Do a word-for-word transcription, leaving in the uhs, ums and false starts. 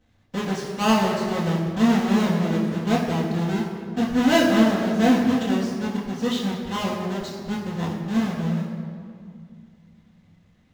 It was folly to allow any man who would forget that duty, and promote one of his own interests with a position of power which to people that knew him.